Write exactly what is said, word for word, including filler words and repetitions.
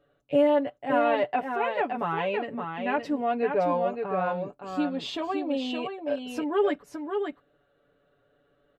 And uh, and, a friend uh, of mine, friend of mine, not too long ago, too long ago um, um, he was showing, he was me, showing me some really, some really